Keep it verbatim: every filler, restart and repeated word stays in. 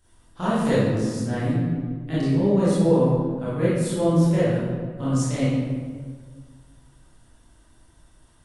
Highfeather was his name, and he always wore a red swan's feather on his head.